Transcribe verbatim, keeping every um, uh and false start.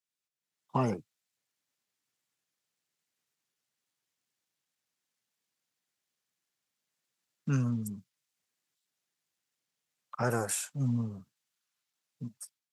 はい。うん。あらしうん。うん。